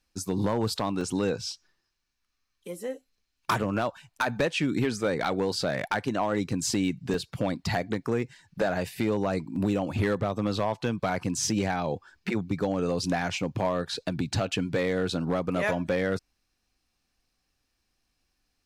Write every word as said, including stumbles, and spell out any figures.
is the lowest on this list. Is it? I don't know. I bet you, here's the thing, I will say, I can already concede this point technically that I feel like we don't hear about them as often, but I can see how people be going to those national parks and be touching bears and rubbing yep. up on bears.